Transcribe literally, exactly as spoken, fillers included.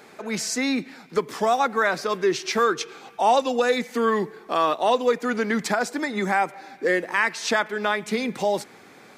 We see the progress of this church all the way through, uh, all the way through the New Testament. You have in Acts chapter nineteen, Paul's